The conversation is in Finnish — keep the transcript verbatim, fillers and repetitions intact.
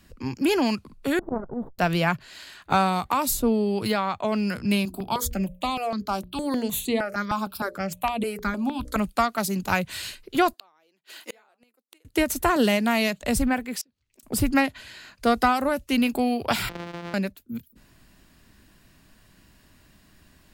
minun hyvän ystäviä äh, asuu ja on niin kuin ostanut talon tai tullut sieltä vähäksi aikaa stadiin tai muuttanut takaisin tai jotain. Ja niin kuin, tiedätkö tälleen näin, että esimerkiksi sitten me tota, ruvettiin niin kuin, nyt